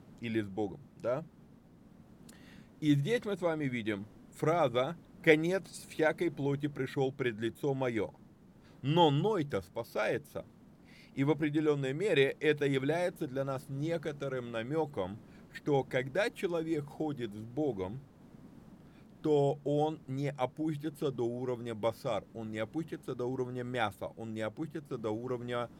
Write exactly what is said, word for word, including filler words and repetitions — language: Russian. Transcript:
или с Богом, да? И здесь мы с вами видим фраза «конец всякой плоти пришел пред лицо мое». Но Ной-то спасается. И в определенной мере это является для нас некоторым намеком, что когда человек ходит с Богом, то он не опустится до уровня басар, он не опустится до уровня мяса, он не опустится до уровня